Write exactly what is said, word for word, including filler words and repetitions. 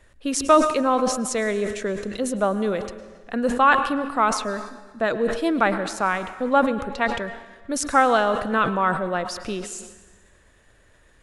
He spoke in all the sincerity of truth, and Isabel knew it, and the thought came across her that with him by her side, her loving protector, Miss Carlyle could not mar her life's peace.